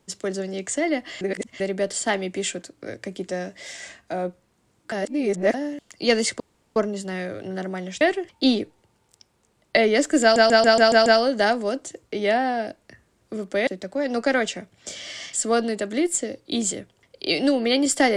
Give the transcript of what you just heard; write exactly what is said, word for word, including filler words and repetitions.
использования Excel, когда ребята сами пишут какие-то э, коды, да, я до сих пор не знаю нормально что это, и э, я сказала, сказала, да, вот, я вэ пэ эн, что такое, ну, короче, сводные таблицы, easy. И, ну, у меня не стали